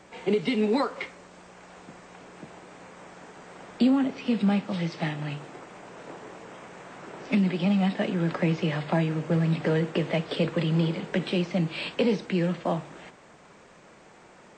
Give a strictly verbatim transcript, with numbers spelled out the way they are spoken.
and it didn't work. You wanted to give Michael his family. In the beginning, I thought you were crazy how far you were willing to go to give that kid what he needed. But, Jason, it is beautiful.